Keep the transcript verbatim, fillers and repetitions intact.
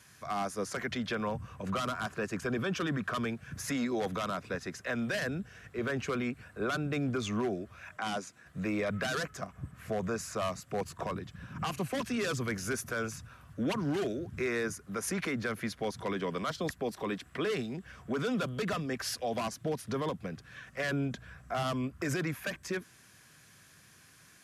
as a Secretary General of Ghana Athletics and eventually becoming C E O of Ghana Athletics, and then eventually landing this role as the uh, director for this uh, sports college. After forty years of existence, what role is the C K Gyamfi Sports College or the National Sports College playing within the bigger mix of our sports development? And um, is it effective?